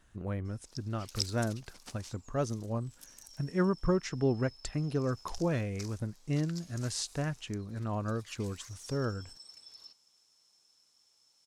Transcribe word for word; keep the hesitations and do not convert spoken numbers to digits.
Weymouth did not present, like the present one, an irreproachable rectangular quay with an inn and a statue in honor of George the Third.